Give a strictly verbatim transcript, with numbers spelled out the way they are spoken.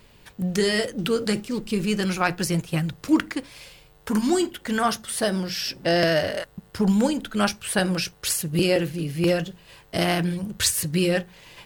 de, do, daquilo que a vida nos vai presenteando, porque por muito que nós possamos, uh, por muito que nós possamos perceber, viver, um, perceber,